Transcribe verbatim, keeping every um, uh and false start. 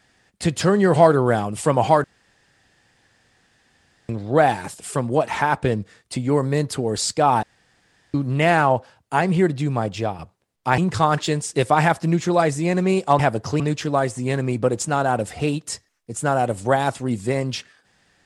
to turn your heart around from a heart wrath from what happened to your mentor, Scott. Now I'm here to do my job. I'm in conscience. If I have to neutralize the enemy, I'll have a clean neutralize the enemy, but it's not out of hate. It's not out of wrath, revenge.